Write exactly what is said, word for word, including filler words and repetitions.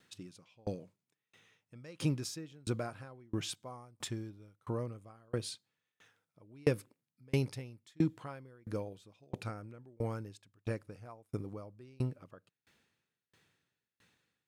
as a whole. In making decisions about how we respond to the coronavirus, uh, we have maintained two primary goals the whole time. Number one is to protect the health and the well-being of our